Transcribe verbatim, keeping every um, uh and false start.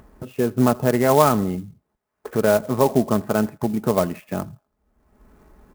się z materiałami, które wokół konferencji publikowaliście?